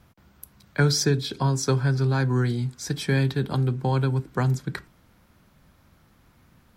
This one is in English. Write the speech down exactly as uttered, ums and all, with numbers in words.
Osage also has a library, situated on the border with Brunswick.